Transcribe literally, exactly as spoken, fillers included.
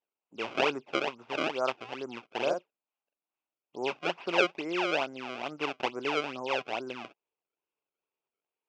بيحاول يتصرف بسرعة، بيعرف يحل المشكلات، وفي نفس الوقت ايه يعني عنده القابلية ان هو يتعلم